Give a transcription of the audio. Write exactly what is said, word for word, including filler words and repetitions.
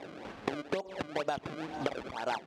untuk menyebabkan berharap.